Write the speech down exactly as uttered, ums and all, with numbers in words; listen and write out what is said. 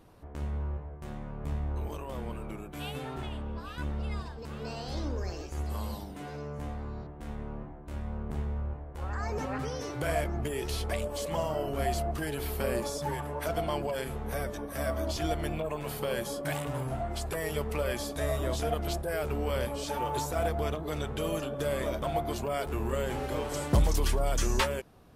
What do I want to do today? Nameless. Um, On the beat. Bad bitch, ay, small waist, pretty face. Having my way, having, having. She let me nut on the face. Ay, stay in your place, stay in your. Shut up and stay out the way. Shut up. Decided what I'm gonna do today. I'ma go ride the rave. I'ma go ride the rave.